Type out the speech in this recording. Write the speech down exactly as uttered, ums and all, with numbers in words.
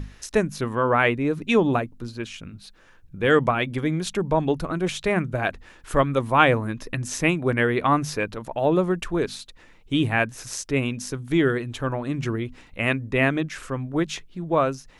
extensive variety of eel-like positions, thereby giving Mister Bumble to understand that, from the violent and sanguinary onset of Oliver Twist, he had sustained severe internal injury and damage from which he was,